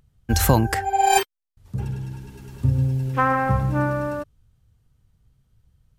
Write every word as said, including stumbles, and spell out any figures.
Funk.